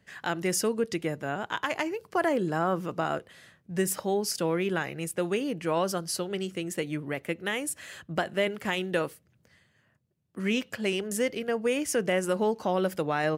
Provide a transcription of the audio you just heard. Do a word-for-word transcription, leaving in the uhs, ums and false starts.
Um, they're so good together. I, I think what I love about this whole storyline is the way it draws on so many things that you recognize, but then kind of reclaims it in a way. So there's the whole Call of the Wild